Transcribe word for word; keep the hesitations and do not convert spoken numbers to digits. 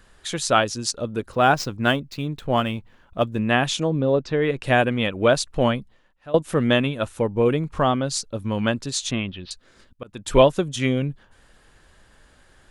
exercises of the class of nineteen twenty of the National Military Academy at West Point held for many a foreboding promise of momentous changes, but the twelfth of June